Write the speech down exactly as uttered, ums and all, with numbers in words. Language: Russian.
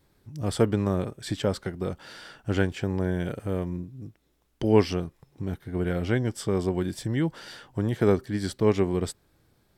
Особенно сейчас, когда женщины эм, позже, мягко говоря, женятся, заводят семью, у них этот кризис тоже вырастает.